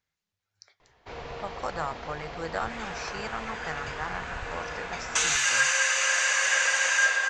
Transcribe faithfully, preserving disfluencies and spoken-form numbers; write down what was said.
Poco dopo le due donne uscirono per andare alle corte d'assedio.